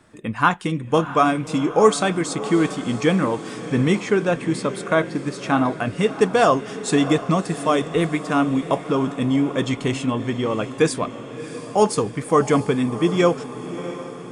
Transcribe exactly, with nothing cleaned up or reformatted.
in hacking, bug bounty, or cybersecurity in general, then make sure that you subscribe to this channel and hit the bell so you get notified every time we upload a new educational video like this one. Also, before jumping in the video,